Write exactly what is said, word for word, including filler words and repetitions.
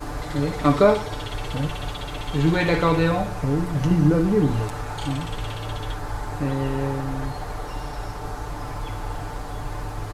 Oui. Encore oui. Jouer l'accordéon. Oui, vive la vie. Oui. Et...